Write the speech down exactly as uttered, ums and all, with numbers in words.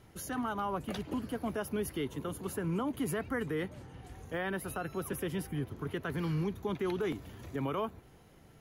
semanal aqui de tudo que acontece no skate. Então, se você não quiser perder, é necessário que você seja inscrito, porque tá vindo muito conteúdo aí. Demorou?